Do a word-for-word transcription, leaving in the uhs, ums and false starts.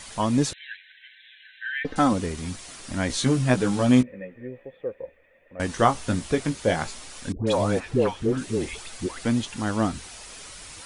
On this accommodating, and I soon had them running in a beautiful circle, when I dropped them thick and fast until I had killed thirty-eight, which finished my run.